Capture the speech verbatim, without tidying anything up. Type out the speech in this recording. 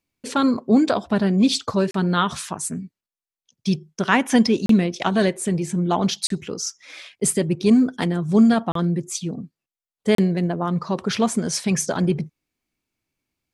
und auch bei den Nichtkäufern nachfassen. Die dreizehnte E-Mail, die allerletzte in diesem Launch-Zyklus, ist der Beginn einer wunderbaren Beziehung. Denn wenn der Warenkorb geschlossen ist, fängst du an, die Beziehung